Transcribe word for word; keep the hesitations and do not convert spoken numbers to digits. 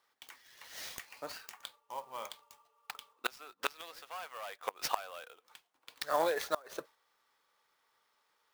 What? What were? There's, a, there's another survivor icon that's highlighted. No, it's not. It's a